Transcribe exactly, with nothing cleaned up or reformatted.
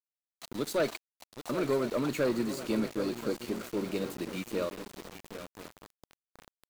Looks like I'm gonna go over. I'm gonna try to do this gimmick really quick here before we get into the detail.